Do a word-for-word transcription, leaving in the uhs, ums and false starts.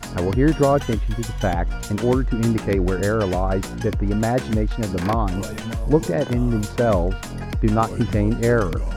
I will here draw attention to the fact, in order to indicate where error lies, that the imagination of the mind, looked at in themselves, do not contain error.